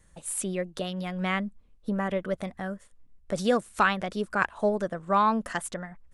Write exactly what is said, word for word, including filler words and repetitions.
"I see your game, young man," he muttered with an oath, "but you'll find that you've got hold of the wrong customer.